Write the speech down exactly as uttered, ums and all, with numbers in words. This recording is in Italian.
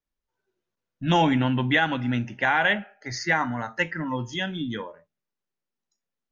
Noi non dobbiamo dimenticare che siamo la tecnologia migliore.